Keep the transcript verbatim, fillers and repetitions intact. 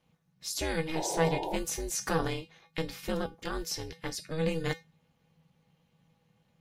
Stern has cited Vincent Scully and Philip Johnson as early men.